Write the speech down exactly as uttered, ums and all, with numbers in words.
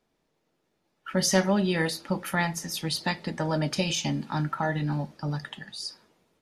For several years Pope Francis respected the limitation on cardinal electors.